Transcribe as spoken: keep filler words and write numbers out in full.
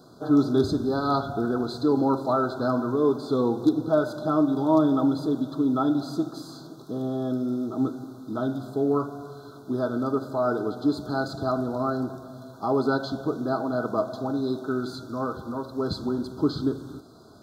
Crews, and they said, yeah, there, there was still more fires down the road. So getting past county line, I'm going to say between ninety-six and ninety-four, we had another fire that was just past county line. I was actually putting that one at about twenty acres, north northwest winds pushing it